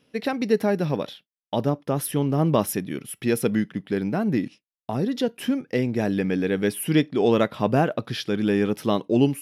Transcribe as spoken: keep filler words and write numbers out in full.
Gereken bir detay daha var. Adaptasyondan bahsediyoruz, piyasa büyüklüklerinden değil. Ayrıca tüm engellemelere ve sürekli olarak haber akışlarıyla yaratılan olumsuz